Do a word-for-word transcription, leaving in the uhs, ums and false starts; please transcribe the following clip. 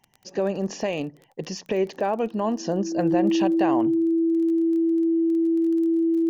was going insane. It displayed garbled nonsense and then shut down.